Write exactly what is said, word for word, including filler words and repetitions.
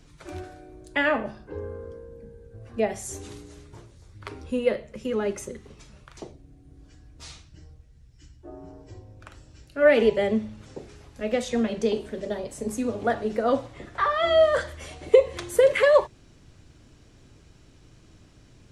Ow. Yes. He, he likes it. Alrighty then. I guess you're my date for the night since you won't let me go. Ah! Send help!